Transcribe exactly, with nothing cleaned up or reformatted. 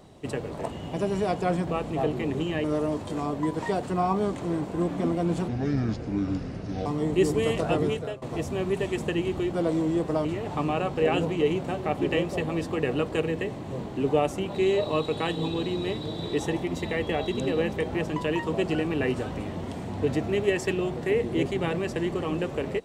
पीछा करते हैं। अच्छा, जैसे आचार संहिता बात निकल के नहीं आई, अगर चुनाव भी है तो क्या चुनाव में प्रयोग करने का निश्चित नहीं है? इसमें अभी तक इसमें अभी तक इस तरह की कोई लगी हुई है बड़ा है। हमारा प्रयास भी यही था, काफ़ी टाइम से हम इसको डेवलप कर रहे थे। लुगासी के और प्रकाश भंगोरी में इस तरीके की शिकायतें आती थी कि अवैध फैक्ट्रियाँ संचालित होकर जिले में लाई जाती हैं। तो जितने भी ऐसे लोग थे एक ही बार में सभी को राउंड अप करके